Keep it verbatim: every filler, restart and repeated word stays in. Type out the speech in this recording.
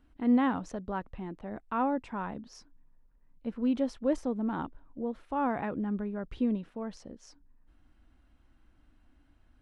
"And now," said Black Panther, "our tribes, if we just whistle them up, will far outnumber your puny forces."